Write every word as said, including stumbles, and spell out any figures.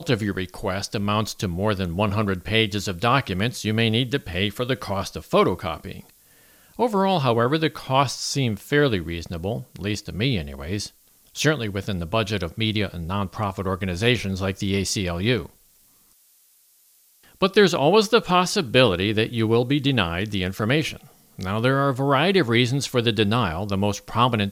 of your request amounts to more than one hundred pages of documents, you may need to pay for the cost of photocopying. Overall, however, the costs seem fairly reasonable, at least to me anyways, certainly within the budget of media and nonprofit organizations like the A C L U. But there's always the possibility that you will be denied the information. Now, there are a variety of reasons for the denial, the most prominent